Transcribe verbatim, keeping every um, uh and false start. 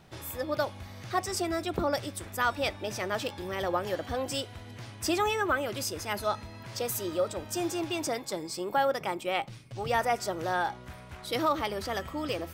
丝互动。他之前呢就 po 了一组照片，没想到却迎来了网友的抨击。其中一位网友就写下说 ：“Jessie 有种渐渐变成整形怪物的感觉，不要再整了。”随后还留下了哭脸的。